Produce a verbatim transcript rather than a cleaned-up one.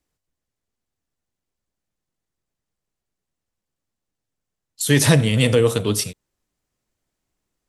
所以他年年都有很多情。